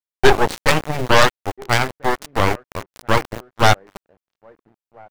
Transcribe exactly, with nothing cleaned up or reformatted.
It was stately large with transverse rows of slightly flat and slightly flat